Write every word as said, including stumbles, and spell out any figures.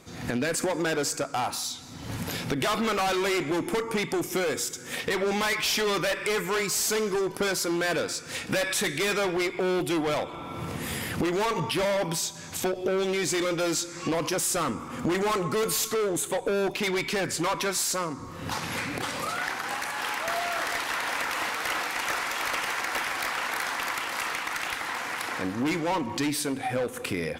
And that's what matters to us. The government I lead will put people first. It will make sure that every single person matters, that together we all do well. We want jobs for all New Zealanders, not just some. We want good schools for all Kiwi kids, not just some. And we want decent health care.